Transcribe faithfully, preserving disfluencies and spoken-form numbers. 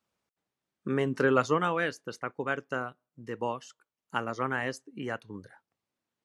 Mentre la zona oest està coberta de bosc, a la zona est hi ha tundra.